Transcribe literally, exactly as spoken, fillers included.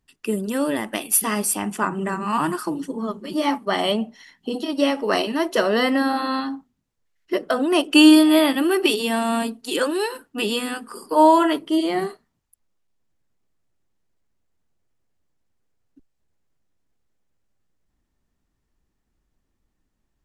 Kiểu như là bạn xài sản phẩm đó nó không phù hợp với da của bạn, khiến cho da của bạn nó trở lên uh, kích ứng này kia, nên là nó mới bị uh, dị ứng, bị ờ, khô này kia.